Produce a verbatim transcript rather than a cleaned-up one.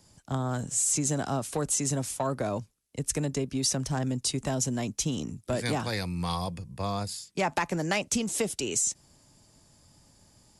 uh, season, uh, fourth season of Fargo. It's going to debut sometime in two thousand nineteen. But He's gonna yeah, play a mob boss. Yeah, back in the nineteen fifties.